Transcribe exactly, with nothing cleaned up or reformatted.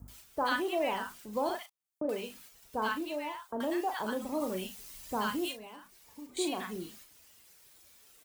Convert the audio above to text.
काही वेळा वर मुळे, काही वेळा आनंद अनुभवणे, काही वेळा खुशी नाही.